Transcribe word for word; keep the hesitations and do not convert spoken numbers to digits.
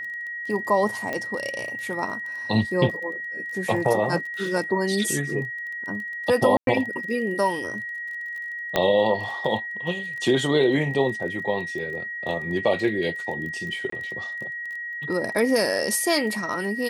又高抬腿是吧？又就是做个做个蹲起，嗯，这都是一种运动啊。哦，其实是为了运动才去逛街的啊，你把这个也考虑进去了是吧？对，而且现场你可以